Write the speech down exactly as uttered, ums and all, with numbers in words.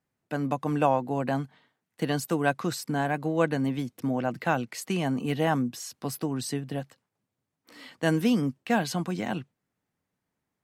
trappen bakom lagården till den stora kustnära gården i vitmålad kalksten i Rems på Storsudret. Den vinkar som på hjälp.